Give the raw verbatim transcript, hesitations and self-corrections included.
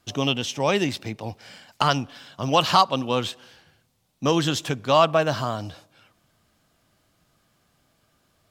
was going to destroy these people. And, and what happened was Moses took God by the hand,